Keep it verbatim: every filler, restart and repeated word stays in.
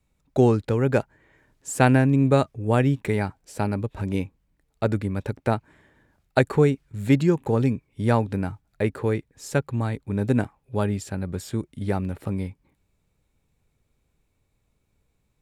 Call ꯇꯧꯔꯒ ꯁꯥꯟꯅꯅꯤꯡꯕ ꯋꯥꯔꯤ ꯀꯌꯥ ꯁꯥꯟꯅꯕ ꯐꯪꯉꯦ ꯑꯗꯨꯒꯤ ꯃꯊꯛꯇ ꯑꯩꯈꯣꯏ ꯚꯤꯗꯤꯌꯣ ꯀꯣꯂꯤꯡ ꯌꯥꯎꯗꯅ ꯑꯩꯈꯣꯏ ꯁꯛ ꯃꯥꯏ ꯎꯟꯅꯗꯅ ꯋꯥꯔꯤ ꯁꯥꯟꯅꯕꯁꯨ ꯌꯥꯝꯅ ꯐꯪꯉꯦ꯫